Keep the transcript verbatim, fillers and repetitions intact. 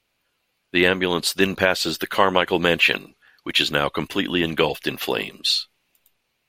The ambulance then passes the Carmichael mansion, which is now completely engulfed in flames.